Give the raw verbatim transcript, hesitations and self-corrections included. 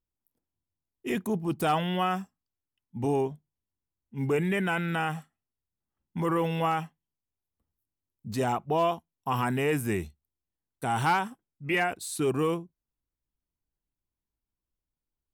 Ịkụpụta nwa bụ mgbe nne na nna mụrụ nwa ji akpọ ọhaneze ka ha bịa soro